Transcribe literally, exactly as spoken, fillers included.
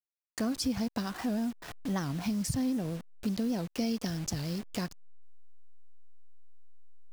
就好似喺八鄉南慶西路見到有雞蛋仔隔